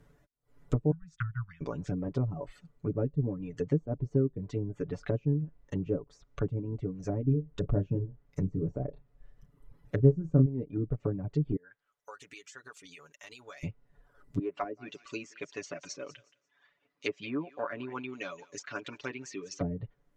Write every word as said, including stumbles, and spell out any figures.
Before we start our ramblings on mental health, we'd like to warn you that this episode contains a discussion and jokes pertaining to anxiety, depression, and suicide. If this is something that you would prefer not to hear, or could be a trigger for you in any way, we advise you to please skip this episode. If you or anyone you know is contemplating suicide,